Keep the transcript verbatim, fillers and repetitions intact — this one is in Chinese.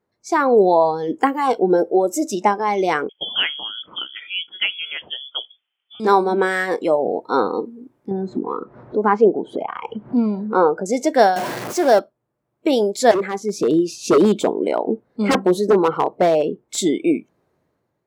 像我大概我们我自己大概两，那我妈妈有嗯嗯什么、啊、多发性骨髓癌，嗯嗯，可是这个这个病症它是血液血液肿瘤，嗯、它不是这么好被治愈。